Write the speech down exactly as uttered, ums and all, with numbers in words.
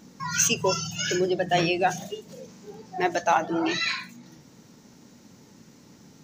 किसी को तो मुझे बताइएगा, मैं बता दूँगी।